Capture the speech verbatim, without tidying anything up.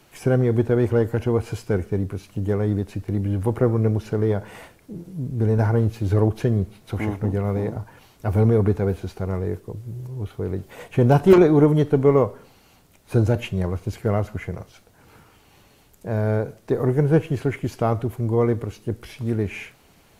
extrémně obětavých lékařů a sester, kteří prostě dělají věci, které by opravdu nemuseli a byli na hranici zhroucení, co všechno dělali a, a velmi obětavě se starali jako o svoje lidi. Čili na téhle úrovni to bylo senzační a vlastně skvělá zkušenost. E, ty organizační složky státu fungovaly prostě příliš